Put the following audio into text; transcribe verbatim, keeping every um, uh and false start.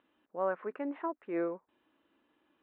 Well, if we can help you,